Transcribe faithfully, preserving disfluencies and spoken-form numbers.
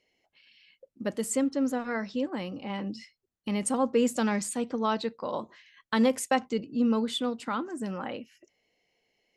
but the symptoms are healing, and and it's all based on our psychological, unexpected emotional traumas in life.